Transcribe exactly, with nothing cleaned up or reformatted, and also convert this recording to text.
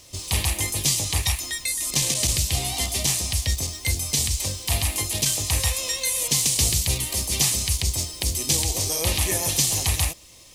You know I love you.